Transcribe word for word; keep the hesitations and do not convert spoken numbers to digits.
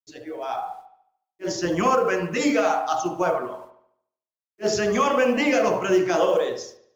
dice Jehová. Que el Señor bendiga a su pueblo. Que el Señor bendiga a los predicadores.